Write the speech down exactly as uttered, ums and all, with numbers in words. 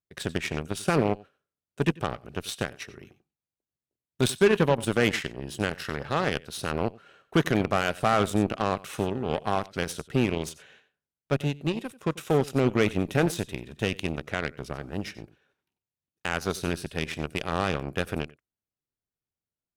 Exhibition of the Salon, the Department of Statuary. The spirit of observation is naturally high at the Salon, quickened by a thousand artful or artless appeals, but it need have put forth no great intensity to take in the characters I mention. As a solicitation of the eye on definite